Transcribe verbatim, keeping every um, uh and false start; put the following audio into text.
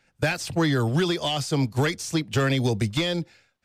That's where your really awesome, great sleep journey will begin.